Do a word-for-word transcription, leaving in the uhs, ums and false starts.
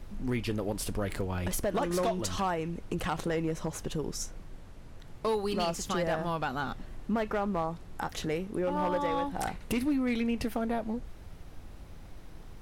region that wants to break away. I spent like a long Scotland. time in Catalonia's hospitals. Oh, we need to find year. out more about that. My grandma, actually. We were on Aww. holiday with her. Did we really need to find out more?